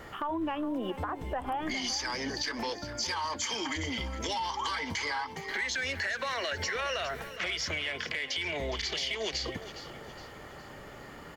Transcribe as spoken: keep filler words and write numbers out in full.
好安逸，巴适很。以下音节目加处理，我爱听。对声音太棒了，绝了！没声音这个节目无耻惜无耻。